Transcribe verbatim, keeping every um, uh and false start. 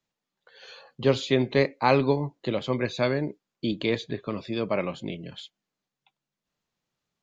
George siente algo que los hombres saben y que es desconocido para los niños.